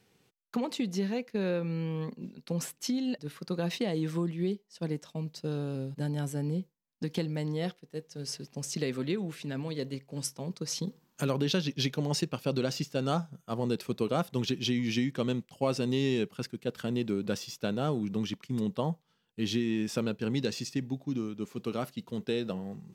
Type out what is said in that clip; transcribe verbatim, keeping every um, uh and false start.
Comment tu dirais que hum, ton style de photographie a évolué sur les trente euh, dernières années ? De quelle manière peut-être ce, ton style a évolué ou finalement il y a des constantes aussi ? Alors déjà, j'ai, j'ai commencé par faire de l'assistanat avant d'être photographe. Donc j'ai, j'ai, eu, j'ai eu quand même trois années, presque quatre années de, d'assistanat où donc j'ai pris mon temps et j'ai, ça m'a permis d'assister beaucoup de, de photographes qui comptaient dans,